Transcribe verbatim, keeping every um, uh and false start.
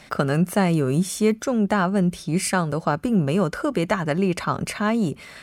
可能在有一些重大问题上的话并没有特别大的立场差异，